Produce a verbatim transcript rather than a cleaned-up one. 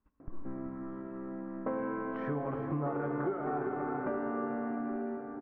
Черт на рога.